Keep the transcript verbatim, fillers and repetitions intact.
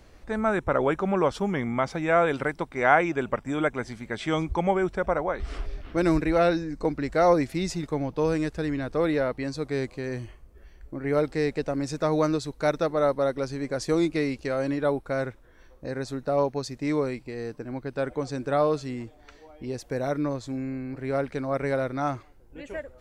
El tema de Paraguay, ¿cómo lo asumen? Más allá del reto que hay del partido de la clasificación, ¿cómo ve usted a Paraguay? Bueno, un rival complicado, difícil, como todos en esta eliminatoria. Pienso que, que un rival que, que también se está jugando sus cartas para, para clasificación y que, y que va a venir a buscar el resultado positivo y que tenemos que estar concentrados y, y esperarnos un rival que no va a regalar nada.